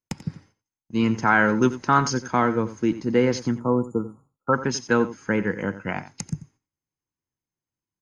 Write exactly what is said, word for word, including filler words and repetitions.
The entire Lufthansa cargo fleet today is composed of purpose-built freighter aircraft.